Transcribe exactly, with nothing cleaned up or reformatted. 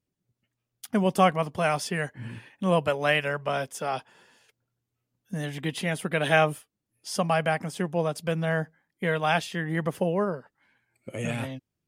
and we'll talk about the playoffs here mm-hmm. in a little bit later, but uh, there's a good chance we're going to have somebody back in the Super Bowl that's been there either last year, year before. Oh, yeah. I mean,